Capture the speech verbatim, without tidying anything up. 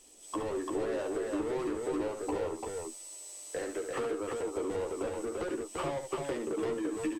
Glory, glory, and the glory of the Lord, the Lord, and the presence of the Lord. That is a very powerful thing the Lord is